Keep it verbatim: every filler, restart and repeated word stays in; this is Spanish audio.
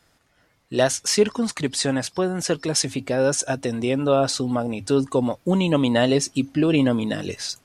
Las circunscripciones pueden ser clasificadas atendiendo a su magnitud como uninominales y plurinominales.